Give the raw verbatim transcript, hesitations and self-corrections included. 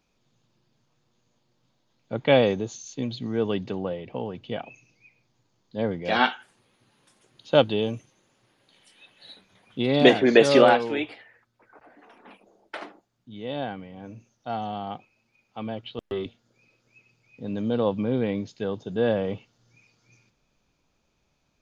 Okay, this seems really delayed. Holy cow. There we go. Yeah. What's up, dude? Yeah. We so, missed you last week. Yeah, man. Uh, I'm actually in the middle of moving still today.